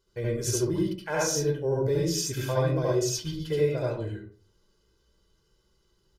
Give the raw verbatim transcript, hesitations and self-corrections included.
is a weak acid or base defined by its pK value.